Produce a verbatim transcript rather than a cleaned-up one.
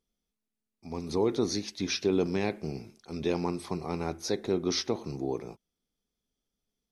Man sollte sich die Stelle merken, an der man von einer Zecke gestochen wurde.